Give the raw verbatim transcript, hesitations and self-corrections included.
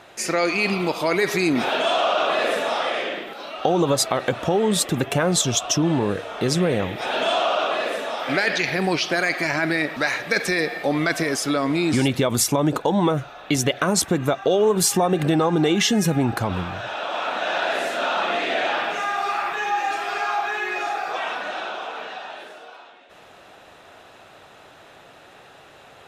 اسرائیل مخالفیم. All of us are opposed to the cancer's tumor, Israel. وجه مشترک همه وحدت امت اسلامی است. Unity of Islamic Ummah is the aspect that all of Islamic denominations have in common.